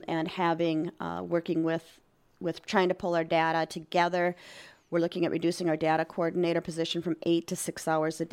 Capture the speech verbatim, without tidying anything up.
and having, uh, working with, with trying to pull our data together. We're looking at reducing our data coordinator position from eight to six hours a day.